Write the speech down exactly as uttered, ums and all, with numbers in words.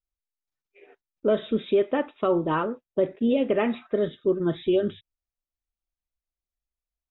La societat feudal patia grans transformacions.